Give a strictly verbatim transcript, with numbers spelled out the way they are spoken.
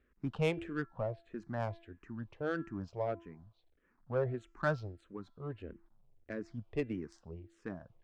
he came to request his master to return to his lodgings, where his presence was urgent, as he piteously said.